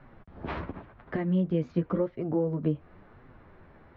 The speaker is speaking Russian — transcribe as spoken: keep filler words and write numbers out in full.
комедия свекровь и голуби.